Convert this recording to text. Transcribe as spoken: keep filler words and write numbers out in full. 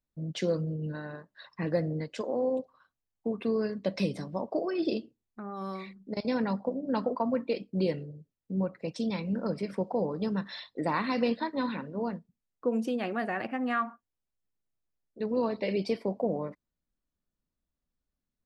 Ừm, trường, ờ, à, gần chỗ khu chui tập thể Giảng Võ cũ ấy chị. Ờ. Đấy, nhưng mà nó cũng nó cũng có một địa điểm, một cái chi nhánh ở trên phố cổ nhưng mà giá hai bên khác nhau hẳn luôn. Cùng chi nhánh mà giá lại khác nhau. Đúng rồi, tại vì trên phố cổ